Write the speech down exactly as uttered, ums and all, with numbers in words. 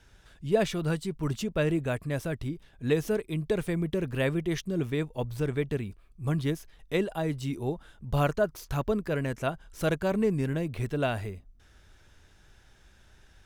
या शोधाची पुढची पायरी गाठण्यासाठी laser interferometer gravitational wave observatory म्हणजेच एलआयजीओ भारतात स्थापन करण्याचा सरकारने निर्णय घेतला आहे.